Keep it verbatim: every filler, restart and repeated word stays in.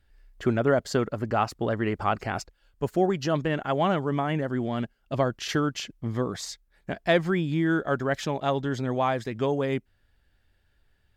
to another episode of the Gospel Everyday Podcast. Before we jump in, I want to remind everyone of our church verse. Now, every year, our directional elders and their wives, they go away